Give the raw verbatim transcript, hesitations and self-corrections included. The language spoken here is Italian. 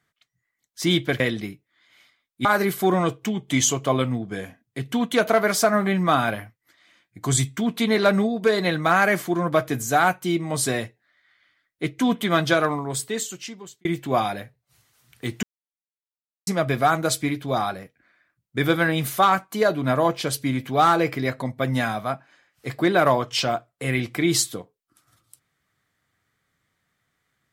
Sì, perché lì i padri furono tutti sotto alla nube e tutti attraversarono il mare, e così tutti nella nube e nel mare furono battezzati in Mosè, e tutti mangiarono lo stesso cibo spirituale e tutti la medesima bevanda spirituale. Bevevano infatti ad una roccia spirituale che li accompagnava, e quella roccia era il Cristo.